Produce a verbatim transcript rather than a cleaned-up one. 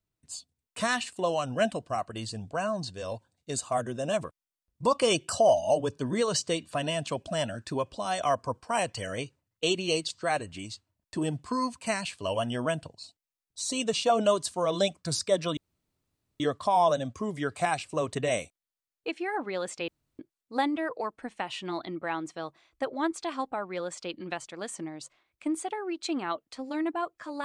Cash flow on rental properties in Brownsville is harder than ever. Book a call with the real estate financial planner to apply our proprietary eighty-eight strategies to improve cash flow on your rentals. See the show notes for a link to schedule your call and improve your cash flow today. If you're a real estate lender or professional in Brownsville that wants to help our real estate investor listeners, consider reaching out to learn about collaboration.